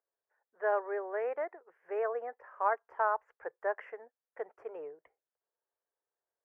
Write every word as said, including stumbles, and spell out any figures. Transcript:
The related Valiant hardtops production continued.